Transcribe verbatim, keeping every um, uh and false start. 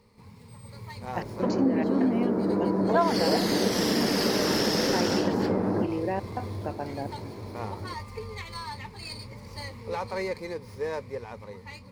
Ah, Al sí. considerare qualcuno andare hai equilibrata كاباندا. اه العطريه كاينه بزاف ديال العطريه.